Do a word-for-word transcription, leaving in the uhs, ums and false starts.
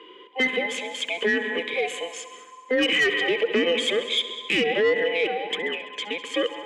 Nothing seems to be done with cases. We'd have to make a better search and move the name to it to mix up.